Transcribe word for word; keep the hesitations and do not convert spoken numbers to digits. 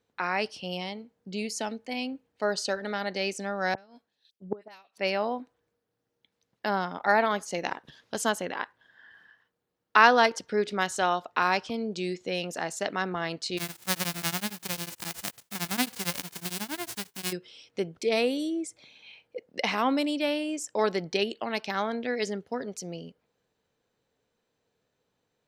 I can do something for a certain amount of days in a row without fail. Uh, or I don't like to say that. Let's not say that. I like to prove to myself I can do things I set my mind to for the amount of days I set my mind to it. And to be honest with you, the days, how many days, or the date on a calendar is important to me.